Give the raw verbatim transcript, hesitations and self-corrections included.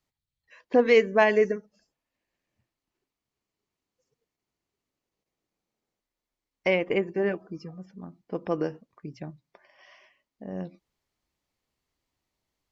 Tabii ezberledim. Evet, ezbere okuyacağım o zaman. Topalı okuyacağım. Ee,